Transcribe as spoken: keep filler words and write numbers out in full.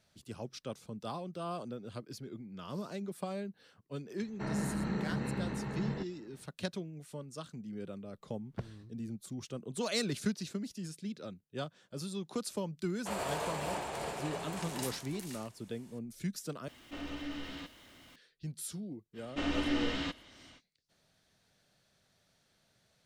die Hauptstadt von da und da und dann hab, ist mir irgendein Name eingefallen und irgend, das ist eine ganz, ganz wilde Verkettung von Sachen, die mir dann da kommen mhm. in diesem Zustand. Und so ähnlich fühlt sich für mich dieses Lied an. Ja? Also so kurz vorm Dösen einfach so anfangen über Schweden nachzudenken und fügst dann einfach hinzu. Ja? Also